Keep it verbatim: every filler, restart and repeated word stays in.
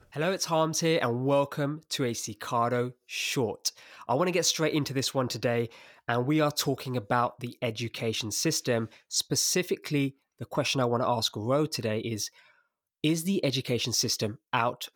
Hello, it's Harms here and welcome to a Cicado Short. I want to get straight into this one today, and we are talking about the education system. Specifically, the question I want to ask Ro today is, is the education system out